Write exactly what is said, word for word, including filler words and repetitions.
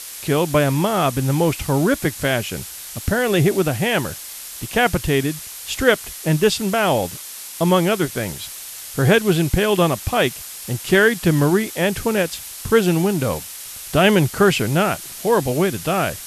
killed by a mob in the most horrific fashion, apparently hit with a hammer, decapitated, stripped, and disemboweled, among other things. Her head was impaled on a pike and carried to Marie Antoinette's prison window. Diamond curse or not, horrible way to die.